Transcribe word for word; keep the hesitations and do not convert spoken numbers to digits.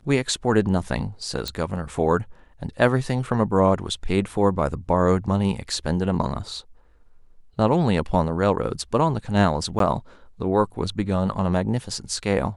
"We exported nothing," says Governor Ford, "and everything from abroad was paid for by the borrowed money expended among us." Not only upon the railroads, but on the canal as well, the work was begun on a magnificent scale.